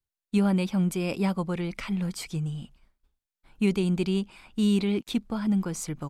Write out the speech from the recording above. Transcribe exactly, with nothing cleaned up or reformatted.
요한의 형제 야고보를 칼로 죽이니 유대인들이 이 일을 기뻐하는 것을 보고